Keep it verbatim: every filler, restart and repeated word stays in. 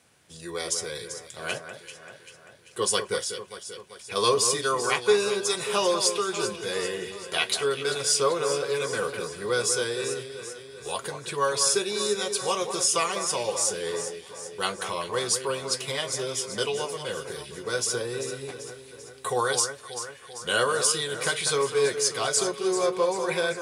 U S A. All right? Goes like this. Hello, Cedar Rapids, and hello, Sturgeon Bay. Baxter, Minnesota, in America, U S A. Welcome to our city, that's what the signs all say. Round Conway Springs, Kansas, middle of America, U S A. Chorus. Never seen a country so big, sky so blue up overhead.